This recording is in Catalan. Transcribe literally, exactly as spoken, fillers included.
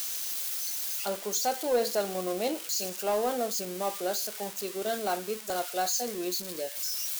Al costat oest del monument s'inclouen els immobles que configuren l'àmbit de la plaça Lluís Millet.